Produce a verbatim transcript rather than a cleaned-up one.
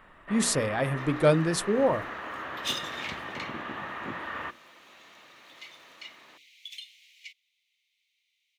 You say I have begun this war.